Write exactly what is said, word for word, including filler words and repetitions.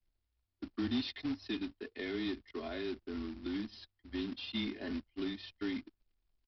The British considered the area drier than Luce, Givenchy and Fleet Street.